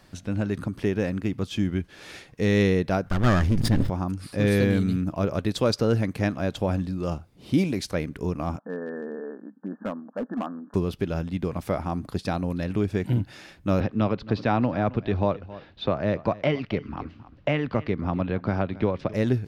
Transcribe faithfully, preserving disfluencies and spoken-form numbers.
Altså den her lidt komplette angribertype. Øh, der, der var jeg helt tændt for ham. Øh, og, og det tror jeg stadig, han kan, og jeg tror, han lider helt ekstremt under øh, det, som rigtig mange fodboldspillere har lidt under før ham, Cristiano Ronaldo-effekten. Mm. Når, når Cristiano er på det hold, så er, går alt gennem ham. Alt går gennem ham, og det har det gjort for alle